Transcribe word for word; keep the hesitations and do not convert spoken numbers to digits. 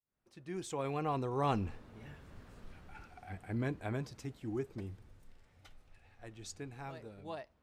To do, so I went on the run. Yeah. I, I meant I meant to take you with me. I just didn't have what, the... What?